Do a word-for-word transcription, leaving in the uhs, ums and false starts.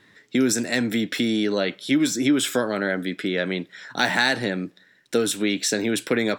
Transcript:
he was an M V P. Like he was he was front runner M V P. I mean, I had him those weeks, and he was putting up